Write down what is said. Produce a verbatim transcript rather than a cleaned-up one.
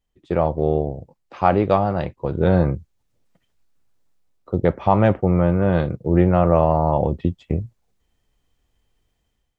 브릿지라고 다리가 하나 있거든. 그게 밤에 보면은 우리나라 어디지?